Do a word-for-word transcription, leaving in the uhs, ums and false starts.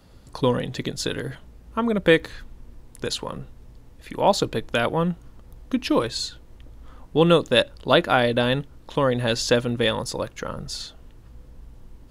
chlorine to consider. I'm going to pick this one. If you also picked that one, good choice. We'll note that, like iodine, chlorine has seven valence electrons.